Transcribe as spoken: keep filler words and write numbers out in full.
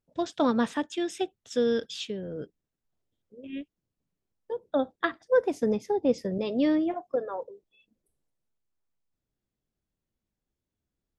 ボストンはマサチューセッツ州ね。ちょっと、あ、そうですね、そうですね。ニューヨークの、